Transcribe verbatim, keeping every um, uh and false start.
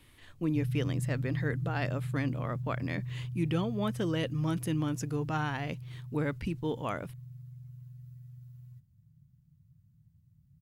when your feelings have been hurt by a friend or a partner. You don't want to let months and months go by where people are